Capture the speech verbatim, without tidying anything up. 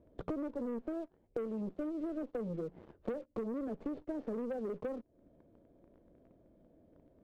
¿Cómo comenzó el incendio de Celle? Fue con una chispa salida del corte